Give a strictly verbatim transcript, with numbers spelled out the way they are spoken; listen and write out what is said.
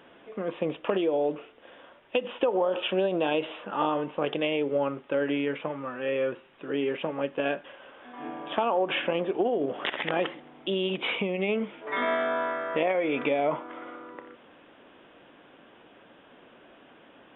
This thing's pretty old. It still works really nice. Um, it's like an A one thirty or something, or A oh three or something like that. It's kind of old strings. Ooh, nice E tuning. There you go.